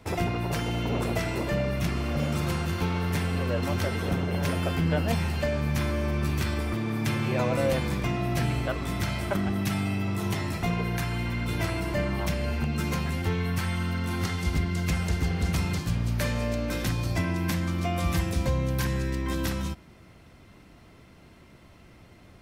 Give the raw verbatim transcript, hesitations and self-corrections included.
Hermosa la capitana y ahora de